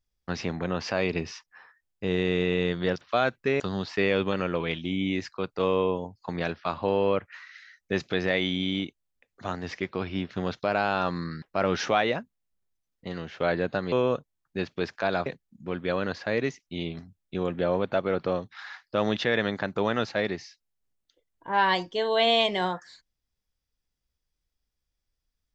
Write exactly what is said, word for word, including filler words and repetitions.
Así en Buenos Aires. Eh, vi Alfate, los museos, bueno, el obelisco, todo, comí alfajor. Después de ahí, ¿para dónde es que cogí? Fuimos para, mm, para Ushuaia, en Ushuaia también. Después Calafate, volví a Buenos Aires y, y volví a Bogotá, pero todo, todo muy chévere, me encantó Buenos Aires. Ay, qué bueno.